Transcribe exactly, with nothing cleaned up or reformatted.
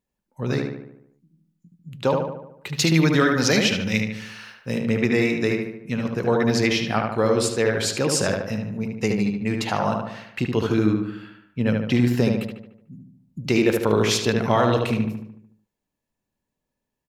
or they don't continue with the organization. They, they maybe they, they, you know, the organization outgrows their skill set, and we, they need new talent, people who, you know, do think data first and are looking